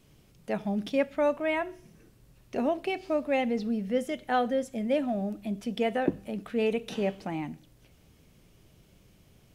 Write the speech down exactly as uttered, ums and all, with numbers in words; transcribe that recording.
The home care program. The home care program is we visit elders in their home and together and create a care plan.